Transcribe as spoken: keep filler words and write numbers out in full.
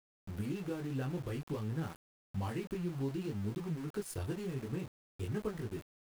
Wheel card இல்லாம bike வாங்கினா மழை பெய்யும் போது என் முதுகு முழுக்க சகதி ஆயிடுமே, என்ன பண்றது?